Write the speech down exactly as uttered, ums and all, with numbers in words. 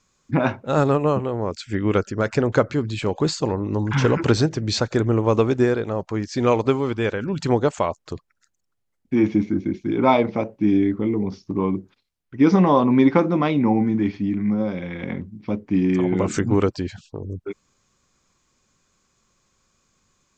Ah, no, no, no, ma figurati, ma è che non capivo, dicevo, questo non, non ce l'ho presente, mi sa che me lo vado a vedere, no, poi sì, no, lo devo vedere, è l'ultimo che ha fatto. Sì, sì, sì, sì, sì. Dai, infatti, quello mostruoso. Perché io sono, non mi ricordo mai i nomi dei film, e infatti... No, ma figurati.